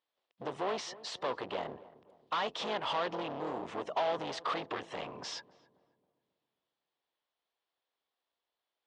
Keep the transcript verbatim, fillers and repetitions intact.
The voice spoke again. "I can't hardly move with all these creeper things."